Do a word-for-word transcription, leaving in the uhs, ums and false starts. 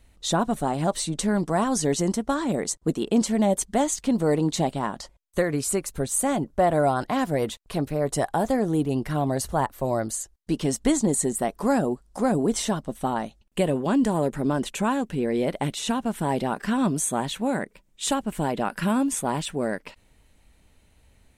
Shopify helps you turn browsers into buyers with the internet's best converting checkout. thirty-six percent better on average compared to other leading commerce platforms. Because businesses that grow, grow with Shopify. Get a one dollar per month trial period at shopify.com slash work. Shopify.com slash work.